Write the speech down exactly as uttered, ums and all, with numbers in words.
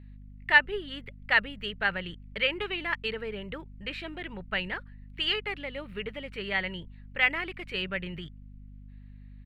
కభీ ఈద్ కభీ దీపావళి రెండు వేల ఇరవై రెండు డిసెంబర్ ముప్పైన థియేటర్లలో విడుదల చేయాలని ప్రణాళిక చేయబడింది.